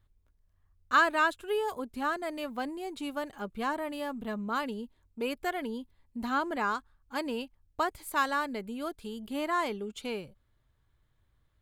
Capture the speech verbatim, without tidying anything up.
આ રાષ્ટ્રીય ઉદ્યાન અને વન્યજીવન અભયારણ્ય બ્રહ્માણી, બૈતરણી, ધામરા અને પથસાલા નદીઓથી ઘેરાયેલું છે.